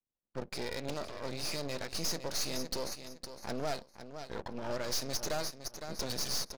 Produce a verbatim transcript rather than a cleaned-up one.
porque en un origen era quince por ciento anual, pero como ahora es semestral, entonces es